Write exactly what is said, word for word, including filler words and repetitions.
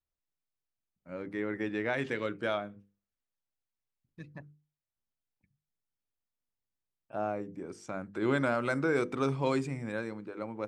Ok, porque llegás y te golpeaban. Ay, Dios santo. Y bueno, hablando de otros hobbies en general, digamos, ya hablamos